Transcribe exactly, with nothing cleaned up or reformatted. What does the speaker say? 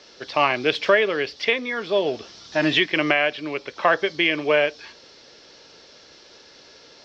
for time. This trailer is ten years old, and as you can imagine, with the carpet being wet,